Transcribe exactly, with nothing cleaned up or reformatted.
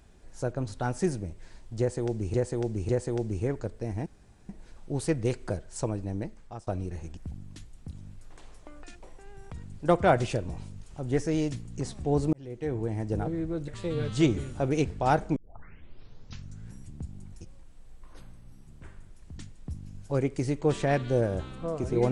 Circumstances में जैसे वो जैसे वो जैसे वो बिहेव करते हैं उसे देखकर समझने में आसानी रहेगी। डॉक्टर आर डी शर्मा, अब जैसे ये इस पोज में लेटे हुए हैं जनाब जी, अब एक पार्क में और एक किसी को शायद हाँ, किसी